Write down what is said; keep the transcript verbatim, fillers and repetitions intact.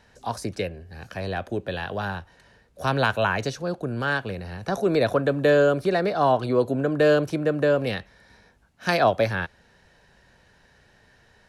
ออกซิเจนนะใครแล้วพูดไปแล้วว่าความหลากหลายจะช่วยคุณมากเลยนะฮะถ้าคุณมีแต่คนเดิมๆคิดอะไรไม่ออกอยู่กับกลุ่มเดิมๆทีมเดิมๆเนี่ยให้ออกไปหา